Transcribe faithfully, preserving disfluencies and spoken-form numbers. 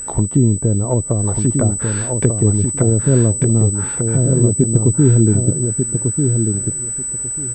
kun kiinteänä osana kun sitä kiinteänä osana tekemistä sitä ja sellaisena. Ja, ja, ja sitten kun siihen linkit, ja sitten kun siihen linkit,